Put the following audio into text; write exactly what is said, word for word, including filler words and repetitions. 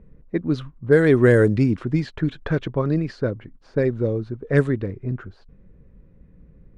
It was very rare indeed for these two to touch upon any subject save those of everyday interest.